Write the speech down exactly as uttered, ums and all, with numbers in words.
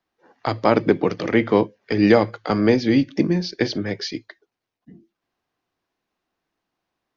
A part de Puerto Rico, el lloc amb més víctimes és Mèxic.